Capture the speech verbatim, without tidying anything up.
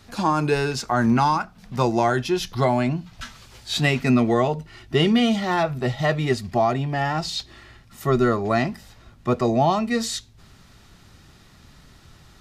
Anacondas are not the largest growing snake in the world. They may have the heaviest body mass for their length, but the longest